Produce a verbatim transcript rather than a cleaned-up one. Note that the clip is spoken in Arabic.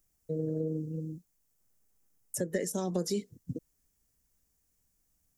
أمم، تصدقي صعبة دي.